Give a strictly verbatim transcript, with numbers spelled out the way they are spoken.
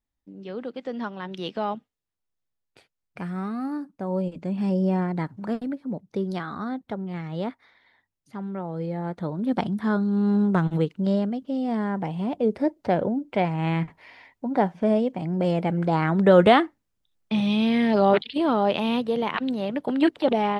giữ được cái tinh thần làm việc không? Có, tôi thì tôi hay à, đặt cái mấy cái mục tiêu nhỏ trong ngày á, xong rồi à, thưởng cho bản thân bằng việc nghe mấy cái à, bài hát yêu thích, rồi uống trà, uống cà phê với bạn bè đàm đạo đồ đó. À rồi biết rồi, à vậy là âm nhạc nó cũng giúp cho bà